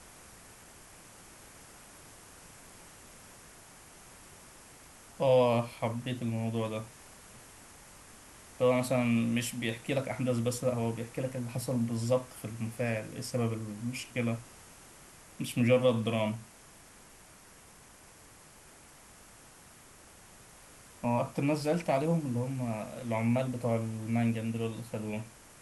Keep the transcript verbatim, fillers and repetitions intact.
اه، حبيت الموضوع ده. هو مثلا مش بيحكي لك أحداث بس، لا هو بيحكي لك اللي حصل بالظبط في المفاعل، ايه سبب المشكلة، مش مجرد دراما. هو أكتر ناس زعلت عليهم اللي هم العمال بتوع المانجا دول اللي خدوه.